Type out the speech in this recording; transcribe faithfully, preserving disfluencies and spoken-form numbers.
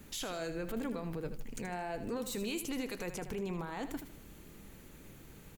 Хорошо, по-другому буду. В общем, есть люди, которые тебя принимают,